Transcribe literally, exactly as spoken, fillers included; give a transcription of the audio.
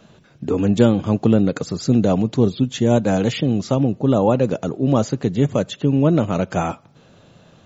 domin jan hankulan nakasassun da mutuwar zuciya da rashin samun kulawa daga al'umma suka jefa cikin wannan haraka.